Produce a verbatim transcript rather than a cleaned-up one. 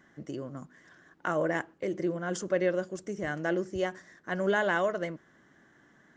veintiuno. Ahora, el Tribunal Superior de Justicia de Andalucía anula la orden